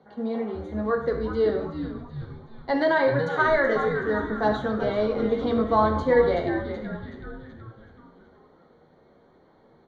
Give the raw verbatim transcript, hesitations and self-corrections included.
communities and the work that we do. And then I retired as a career professional gay and became a volunteer gay.